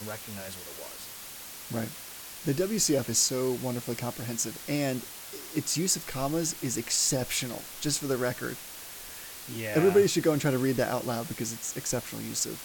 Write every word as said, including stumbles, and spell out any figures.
recognize what it was. Right. The W C F is so wonderfully comprehensive, and its use of commas is exceptional, just for the record. Yeah. Everybody should go and try to read that out loud because it's exceptional use of